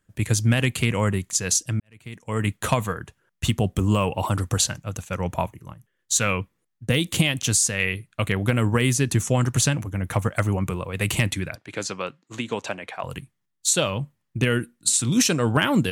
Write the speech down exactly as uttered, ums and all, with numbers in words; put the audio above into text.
because Medicaid already exists and Medicaid already covered people below one hundred percent of the federal poverty line. So they can't just say, okay, we're going to raise it to four hundred percent. We're going to cover everyone below it. They can't do that because of a legal technicality. So their solution around